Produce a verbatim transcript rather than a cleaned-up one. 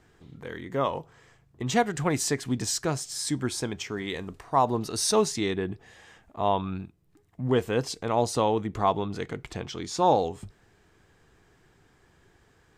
There you go. In chapter twenty-six, we discussed supersymmetry and the problems associated um, with it, and also the problems it could potentially solve.